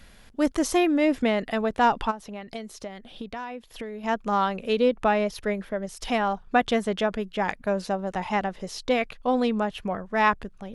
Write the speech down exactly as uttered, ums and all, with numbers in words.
With the same movement and without pausing an instant, he dived through headlong, aided by a spring from his tail, much as a jumping jack goes over the head of his stick, only much more rapidly.